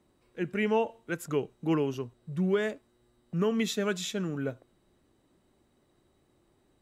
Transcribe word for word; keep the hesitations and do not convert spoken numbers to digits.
Il primo, let's go, goloso. Due, non mi sembra ci sia nulla.